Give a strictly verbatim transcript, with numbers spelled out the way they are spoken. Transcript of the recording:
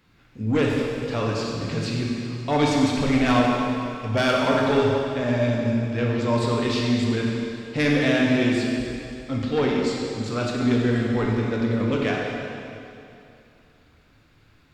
with Taliesin, because he obviously was putting out a bad article, and there was also issues with him and his employees. And so that's going to be a very important thing that they're going to look at.